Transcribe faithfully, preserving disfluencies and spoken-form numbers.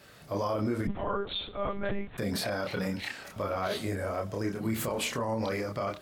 a lot of moving parts, uh, many things happening, but I, you know, I believe that we felt strongly about